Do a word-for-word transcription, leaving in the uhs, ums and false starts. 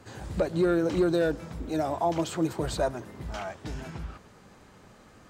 but you're you're there, you know, almost twenty-four seven. All right.